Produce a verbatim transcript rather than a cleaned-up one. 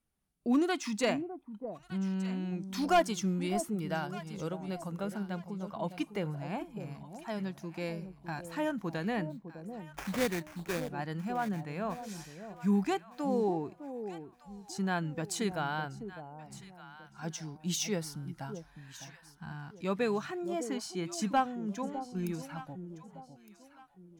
오늘의 주제, 음, 두 가지 준비했습니다. 예, 여러분의 건강상담 코너가 없기 때문에 예, 사연을 두 개, 아, 사연보다는 주제를 두 개 마련해왔는데요. 요게 또 지난 며칠간 아주 이슈였습니다. 아, 여배우 한예슬 씨의 지방종 의료 사고.